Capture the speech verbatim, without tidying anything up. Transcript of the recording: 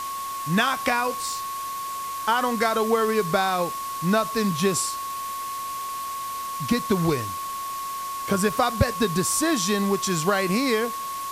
knockouts. I don't got to worry about nothing. Just get the win. Because if I bet the decision, which is right here,